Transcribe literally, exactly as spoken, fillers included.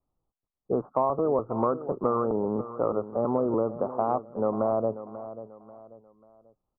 His father was a merchant marine, so the family lived a half-nomadic